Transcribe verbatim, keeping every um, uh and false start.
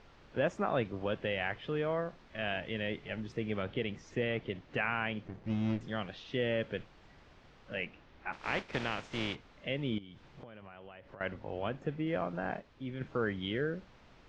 that's not like what they actually are. Uh, you know, I'm just thinking about getting sick and dying, disease. You're on a ship, and like I, I could not see any point in my life where I'd want to be on that, even for a year.